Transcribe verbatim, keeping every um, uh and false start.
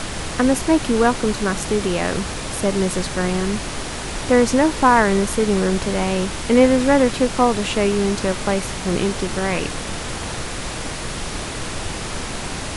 "I must make you welcome to my studio," said Missus Graham. "There is no fire in the sitting room today, and it is rather too cold to show you into a place with an empty grate."